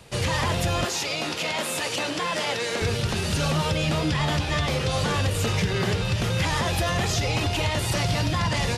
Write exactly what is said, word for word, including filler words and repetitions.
どうにもならないロマネスクハートの神経叫んだれる